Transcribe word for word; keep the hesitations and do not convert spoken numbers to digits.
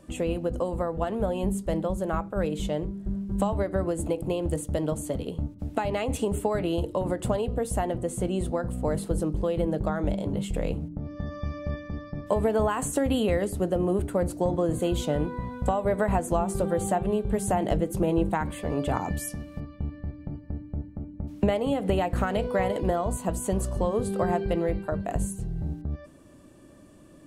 Tree with over one million spindles in operation, Fall River was nicknamed the Spindle City. By nineteen forty, over twenty percent of the city's workforce was employed in the garment industry. Over the last thirty years, with a move towards globalization, Fall River has lost over seventy percent of its manufacturing jobs. Many of the iconic granite mills have since closed or have been repurposed.